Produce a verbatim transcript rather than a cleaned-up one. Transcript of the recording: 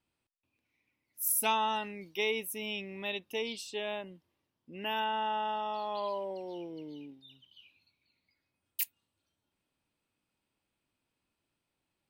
Sun gazing meditation now.